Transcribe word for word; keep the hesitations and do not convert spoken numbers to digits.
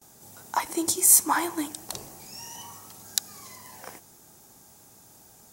I think he's smiling.